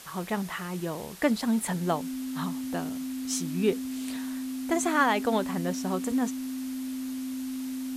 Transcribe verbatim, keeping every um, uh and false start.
然后让他有更上一层楼好的喜悦。但是他来跟我谈的时候，真的